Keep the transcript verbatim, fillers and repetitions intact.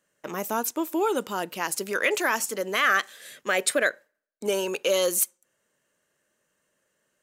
my thoughts before the podcast. If you're interested in that, my Twitter name is